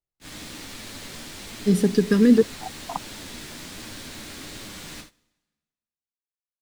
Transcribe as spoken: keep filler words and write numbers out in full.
Et ça te permet de